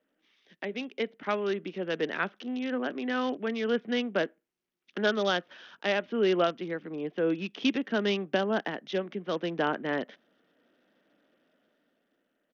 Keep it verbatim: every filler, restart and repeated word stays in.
I think it's probably because I've been asking you to let me know when you're listening, but nonetheless, I absolutely love to hear from you. So you keep it coming, Bella at jump consulting dot net.